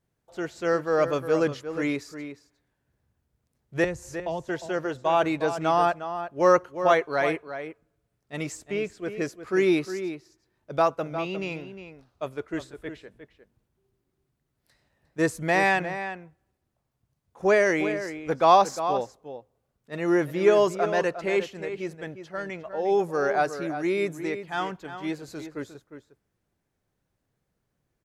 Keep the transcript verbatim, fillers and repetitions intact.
altar server of a village priest. This altar server's body does not work quite right. And he speaks with his priest about the meaning of the crucifixion. This man queries the gospel, and he reveals a meditation that he's been turning over as he reads the account of Jesus' crucifixion.